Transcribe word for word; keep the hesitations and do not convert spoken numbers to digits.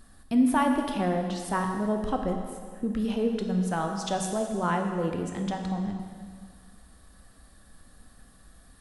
Inside the carriage sat little puppets who behaved themselves just like live ladies and gentlemen.